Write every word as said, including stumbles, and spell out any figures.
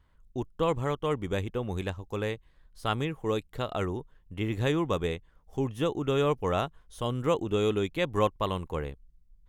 উত্তৰ ভাৰতৰ বিবাহিত মহিলাসকলে স্বামীৰ সুৰক্ষা আৰু দীৰ্ঘায়ুৰ বাবে সূৰ্য উদয়ৰ পৰা চন্দ্ৰ উদয়লৈকে ব্ৰত পালন কৰে।